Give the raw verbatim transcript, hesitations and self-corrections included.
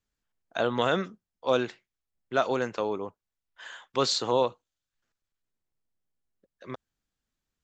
المهم قول لي. لا قول انت، قول قول. بص هو